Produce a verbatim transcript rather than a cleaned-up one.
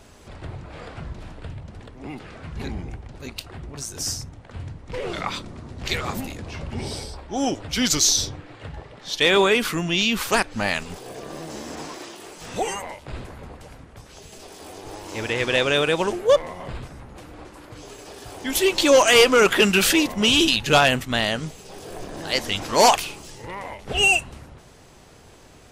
Like, what is this? Ah, get off the edge. Ooh, Jesus! Stay away from me, flat man. Whoop! You think your aimer can defeat me, giant man? I think not.